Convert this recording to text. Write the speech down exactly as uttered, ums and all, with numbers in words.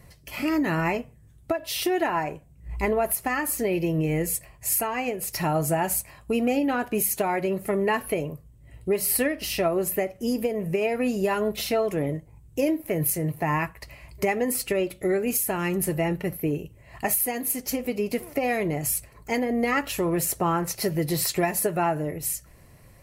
Can I? But should I? And what's fascinating is science tells us we may not be starting from nothing. Research shows that even very young children, infants in fact, demonstrate early signs of empathy, a sensitivity to fairness, and a natural response to the distress of others.